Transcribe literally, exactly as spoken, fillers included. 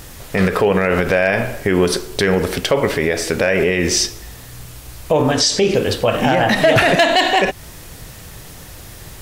in the corner over there, who was doing all the photography yesterday, is... Oh, I'm meant to speak at this point. Uh, yeah. Yeah.